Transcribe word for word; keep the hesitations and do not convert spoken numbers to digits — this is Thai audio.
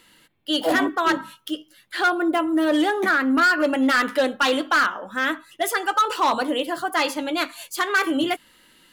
กี่ขั้นตอนเธอมันดำเนินเรื่องนานมากเลยมันนานเกินไปหรือเปล่าฮะแล้วฉันก็ต้องถ่อมาถึงนี่เธอเข้าใจฉันไหมเนี่ยฉันมาถึงนี่แล้ว